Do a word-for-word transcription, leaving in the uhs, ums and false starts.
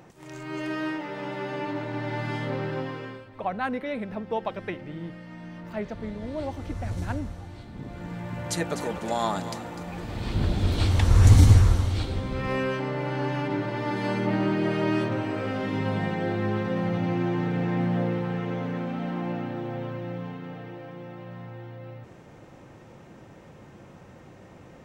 ก่อนหน้านี้ก็ยังเห็นทำตัวปกติดีใครจะไปรู้ว่าเขาคิดแบบนั้น Typical blonde